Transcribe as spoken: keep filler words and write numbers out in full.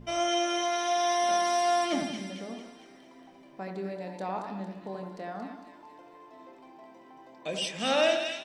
in the middle by doing a dot and then pulling down. Ashhadu